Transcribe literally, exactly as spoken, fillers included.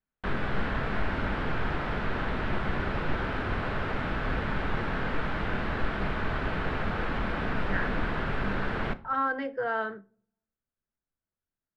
哦，那个